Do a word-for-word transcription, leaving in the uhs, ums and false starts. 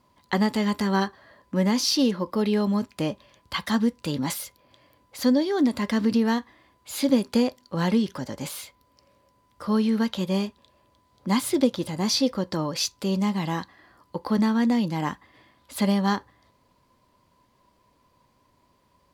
あなた方は虚しい誇りを持って高ぶっています。そのような高ぶりはすべて悪いことです。こういうわけで、なすべき正しいことを知っていながら行わないなら、それは